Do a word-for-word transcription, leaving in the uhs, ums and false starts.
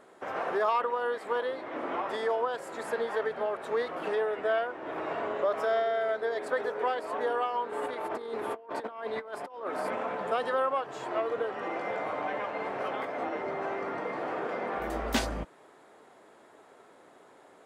The hardware is ready. The O S just needs a bit more tweak here and there. But uh, the expected price to be around fifteen forty-nine U S dollars. Thank you very much. Have a good day.